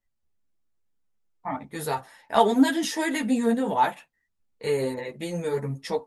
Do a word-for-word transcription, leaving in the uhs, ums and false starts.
Ha, güzel. Ya onların şöyle bir yönü var. Ee, bilmiyorum çok